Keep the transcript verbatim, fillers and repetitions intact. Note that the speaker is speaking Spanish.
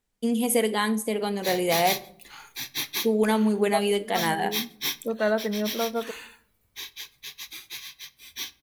finge ser gángster cuando en realidad tuvo una muy buena vida en Canadá. Total, ha tenido plata.